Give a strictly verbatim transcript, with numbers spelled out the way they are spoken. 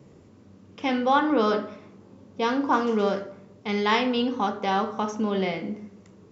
Camborne Road Yung Kuang Road and Lai Ming Hotel Cosmoland